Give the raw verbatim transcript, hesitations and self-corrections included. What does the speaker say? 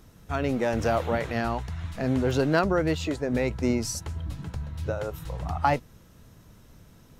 hunting guns out right now, and there's a number of issues that make these the I